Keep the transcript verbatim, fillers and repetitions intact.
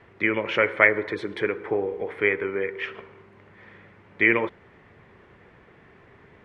Do not show favoritism to the poor or fear the rich. Do not